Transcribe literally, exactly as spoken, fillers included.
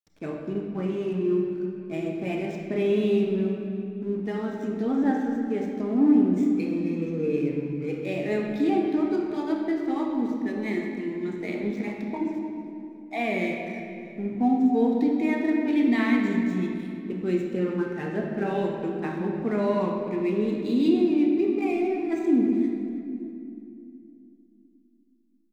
que é o Quinquênio, é, férias prêmio. Então, assim, todas essas questões é, é, é o que é todo, toda pessoa busca, né? Assim, uma, um certo conforto, é, um conforto e ter a tranquilidade de depois ter uma casa própria, um carro próprio e, e